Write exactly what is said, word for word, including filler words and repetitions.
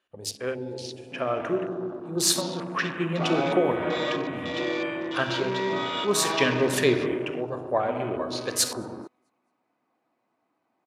From his earliest childhood, he was fond of creeping into a corner to eat, and yet he was a general favorite all the while he was at school.